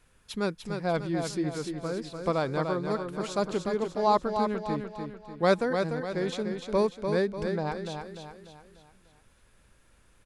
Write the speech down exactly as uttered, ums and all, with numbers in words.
It's meant to have you see this place, but I never looked for such a beautiful opportunity. Weather and occasion both made to match.